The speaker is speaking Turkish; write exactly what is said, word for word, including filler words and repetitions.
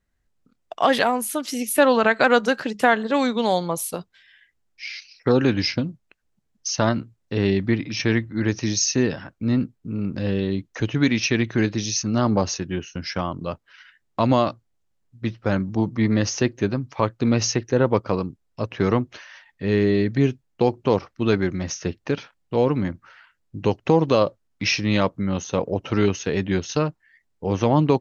Ajansın fiziksel olarak aradığı kriterlere uygun olması. Şöyle düşün. Sen e, bir içerik üreticisinin e, kötü bir içerik üreticisinden bahsediyorsun şu anda. Ama bir, ben bu bir meslek dedim. Farklı mesleklere bakalım. Atıyorum. E, bir doktor. Bu da bir meslektir. Doğru muyum? Doktor da işini yapmıyorsa, oturuyorsa, ediyorsa o zaman